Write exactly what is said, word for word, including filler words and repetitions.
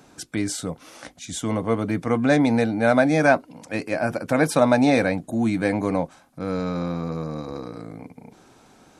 spesso ci sono proprio dei problemi nel, nella maniera, eh, attraverso la maniera in cui vengono eh,